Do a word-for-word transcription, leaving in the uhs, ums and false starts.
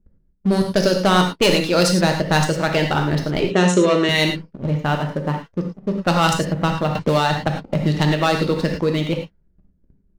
Mutta tota, tietenkin olisi hyvä, että päästäisiin rakentamaan myös tuonne Itä-Suomeen, eli saataisiin tätä tutkahaastetta taklattua, että, että nythän ne vaikutukset kuitenkin